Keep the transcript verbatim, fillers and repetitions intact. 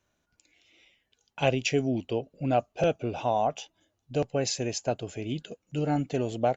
Ha ricevuto una Purple Heart dopo essere stato ferito durante lo sbarco